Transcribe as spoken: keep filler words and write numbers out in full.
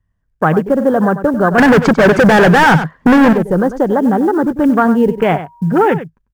படிக்கிறதுல மட்டும் கவனம் வச்சு படிச்சதாலதான் நீ இந்த செமஸ்டர்ல நல்ல மதிப்பெண் வாங்கி இருக்க. குட்.